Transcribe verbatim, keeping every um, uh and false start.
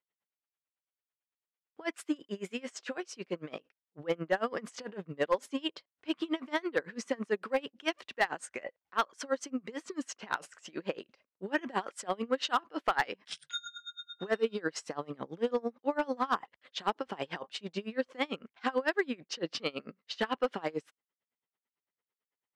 What's the easiest choice you can make? Window instead of middle seat? Picking a vendor who sends a great gift basket? Outsourcing business tasks you hate? What about selling with Shopify? Whether you're selling a little or a lot, Shopify helps you do your thing. However you cha-ching, Shopify is